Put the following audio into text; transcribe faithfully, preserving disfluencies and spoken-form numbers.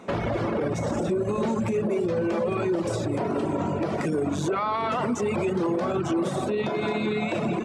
You give me your loyalty, 'cause I'm taking the world, you'll see.